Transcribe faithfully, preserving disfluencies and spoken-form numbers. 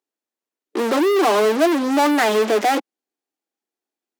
Đúng rồi, với môn này thật ra